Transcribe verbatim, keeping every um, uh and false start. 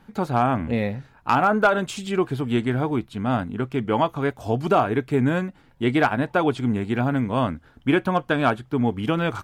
캐릭터상 예. 안 한다는 취지로 계속 얘기를 하고 있지만 이렇게 명확하게 거부다 이렇게는 얘기를 안 했다고 지금 얘기를 하는 건 미래통합당이 아직도 뭐 밀원을